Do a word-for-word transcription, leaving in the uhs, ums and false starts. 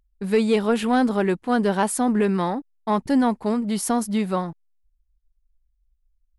Veuillez rejoindre le point de rassemblement, en tenant compte du sens du vent.